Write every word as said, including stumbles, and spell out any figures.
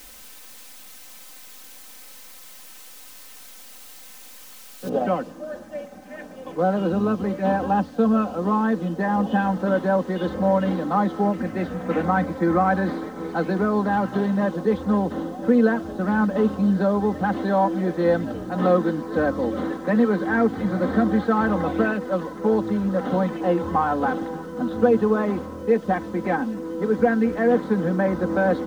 Start. Well, it was a lovely day last summer. Arrived in downtown Philadelphia this morning. A nice warm conditions for the ninety-two riders as they rolled out doing their traditional three laps around Aikens Oval, past the Art Museum and Logan Circle. Then it was out into the countryside on the first of fourteen point eight mile laps. And straight away, the attacks began. It was Randy Eriksson who made the first